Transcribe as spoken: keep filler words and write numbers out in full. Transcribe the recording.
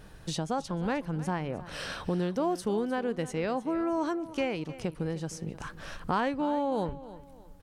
주셔서 정말 감사해요. 오늘도 좋은 하루 되세요. 홀로 함께 이렇게 보내주셨습니다. 아이고